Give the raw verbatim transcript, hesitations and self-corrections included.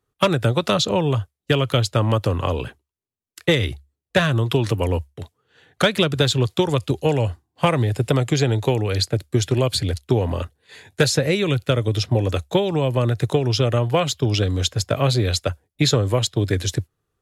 Annetaanko taas olla ja lakaistaan maton alle? Ei. Tähän on tultava loppu. Kaikilla pitäisi olla turvattu olo. Harmi, että tämä kyseinen koulu ei sitä pysty lapsille tuomaan. Tässä ei ole tarkoitus mollata koulua, vaan että koulu saadaan vastuuseen myös tästä asiasta. Isoin vastuu tietysti